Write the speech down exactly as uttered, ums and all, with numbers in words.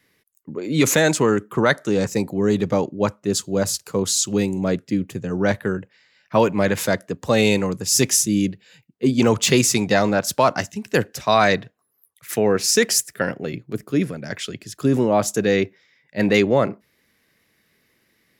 your fans were correctly, I think, worried about what this West Coast swing might do to their record, how it might affect the play-in or the sixth seed, you know, chasing down that spot. I think they're tied for sixth currently with Cleveland, actually, because Cleveland lost today and they won.